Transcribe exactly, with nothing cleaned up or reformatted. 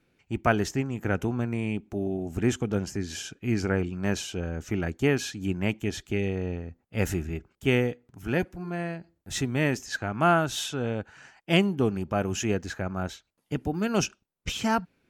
Οι Παλαιστίνοι κρατούμενοι που βρίσκονταν στις Ισραηλινές φυλακές, γυναίκες και έφηβοι. Και βλέπουμε σημαίες της Χαμάς, έντονη παρουσία της Χαμάς. Επομένως, ποια